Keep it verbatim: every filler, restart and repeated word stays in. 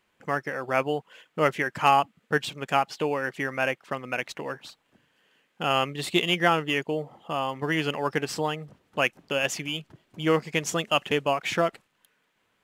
market or Rebel, or if you're a cop, purchase from the cop store, or if you're a medic, from the medic stores. Um, just get any ground vehicle. Um, we're going to use an Orca to sling, like the S U V. The Orca can sling up to a box truck.